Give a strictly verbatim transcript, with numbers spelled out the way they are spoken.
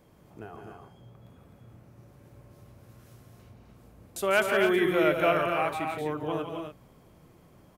now. So after we've uh, got our epoxy poured, one of the